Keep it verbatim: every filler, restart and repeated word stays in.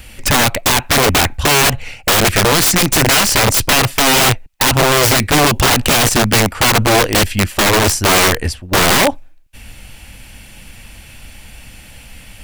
TikTok at Playback Pod. And if you're listening to this on Spotify, Apple Music, Google Podcasts, it would be incredible if you follow us there as well.